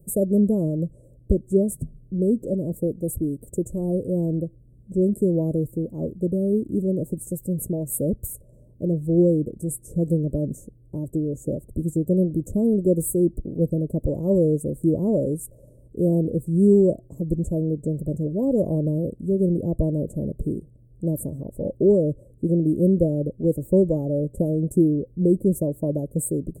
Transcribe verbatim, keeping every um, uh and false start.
said than done, but just make an effort this week to try and drink your water throughout the day, even if it's just in small sips, and avoid just chugging a bunch after your shift, because you're going to be trying to go to sleep within a couple hours or a few hours. And if you have been trying to drink a bunch of water all night, you're going to be up all night trying to pee. And that's not helpful. Or you're going to be in bed with a full bladder trying to make yourself fall back asleep